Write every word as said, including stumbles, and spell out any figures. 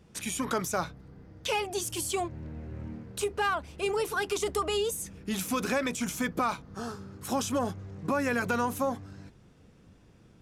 Discussion comme ça. Quelle discussion? Tu parles, et moi il faudrait que je t'obéisse? Il faudrait, mais tu le fais pas. Franchement, Boy a l'air d'un enfant.